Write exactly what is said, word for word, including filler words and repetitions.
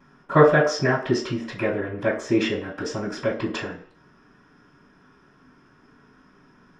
Carfax snapped his teeth together in vexation at this unexpected turn.